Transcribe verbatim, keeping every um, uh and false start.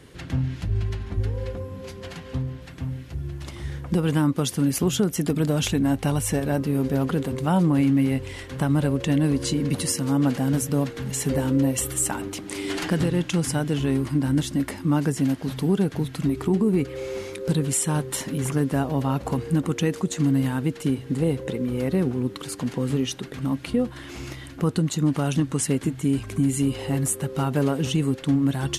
Dobar dan, poštovani slušalci, dobrodošli na talase Radio Beograda dva. Moje ime je Tamara Vučenović i bit ću sa vama danas do sedamnaest sati. Kada je reč o sadržaju današnjeg magazina kulture, Kulturni krugovi, prvi sat izgleda ovako. Na početku ćemo najaviti dve premijere u Lutkarskom pozorištu Pinokio. Potom ćemo pažnju posvetiti knjizi Ernsta Pavela Život u mračnim